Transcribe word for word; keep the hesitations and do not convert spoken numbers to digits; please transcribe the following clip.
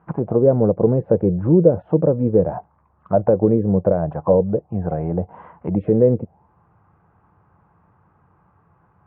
troviamo la promessa che Giuda sopravviverà. Antagonismo tra Giacobbe, Israele, e discendenti